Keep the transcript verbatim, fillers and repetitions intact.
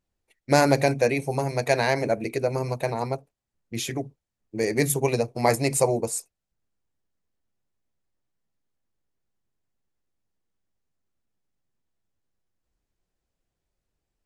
مهما كان تاريخه، مهما كان عامل قبل كده، مهما كان عمل، بيشيلوه. ب- بينسوا كل ده، هم عايزين يكسبوا بس.